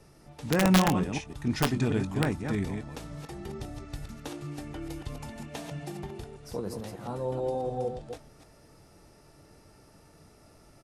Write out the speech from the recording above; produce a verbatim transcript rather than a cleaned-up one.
Their knowledge contributed a great deal. そうですね。あのー